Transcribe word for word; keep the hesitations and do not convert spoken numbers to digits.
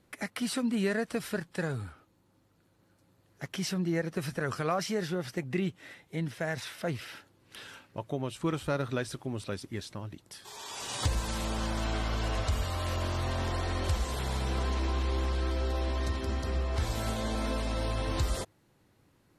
Ek kies om die Here te vertrou. Ek kies om die Here te vertrou. Galasiërs hoofstuk drie en vers vyf. Maar kom ons voor ons verder luister, kom ons luister eers na 'n lied.